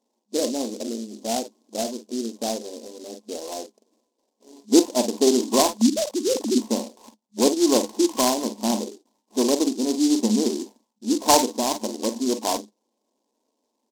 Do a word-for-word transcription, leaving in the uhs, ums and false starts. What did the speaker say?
Yeah, no, I mean, that, that was Steven Tyler in a nutshell, right? This episode is brought to you by Two Fans. Whether you love true crime or comedy, celebrity interviews or news, you call the shots on what's in your pod.